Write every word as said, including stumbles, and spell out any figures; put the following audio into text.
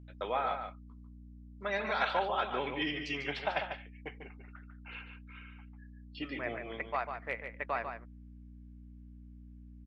แต่ว่าไม่งั้นก็อาจเขาอาจดวงดีจริงๆก็ได้คิดอีกมุมนึงแต่ก่อนเคยแต่ก่อน